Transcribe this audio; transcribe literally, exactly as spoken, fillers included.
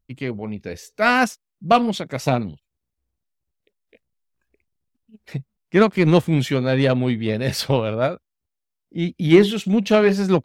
y qué bonita estás, vamos a casarnos. Creo que no funcionaría muy bien eso, ¿verdad? Y, y eso es muchas veces lo